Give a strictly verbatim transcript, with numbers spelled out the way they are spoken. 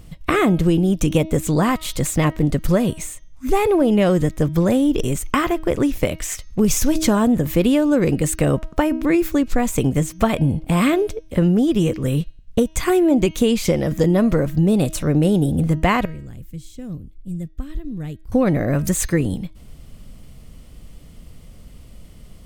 And we need to get this latch to snap into place. Then we know that the blade is adequately fixed. We switch on the video laryngoscope by briefly pressing this button, and immediately, a time indication of the number of minutes remaining in the battery life is shown in the bottom right corner of the screen.